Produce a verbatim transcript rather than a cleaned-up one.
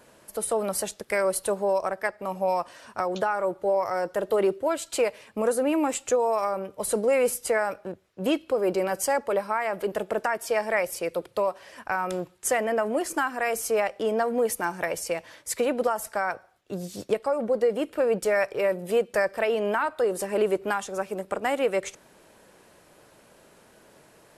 Стосовно все ж таки ось цього ракетного удару по території Польщі, ми розуміємо, що особливість відповіді на це полягає в інтерпретації агресії. Тобто це не навмисна агресія і навмисна агресія. Скажіть, будь ласка, якою буде відповідь від країн НАТО і взагалі від наших західних партнерів, якщо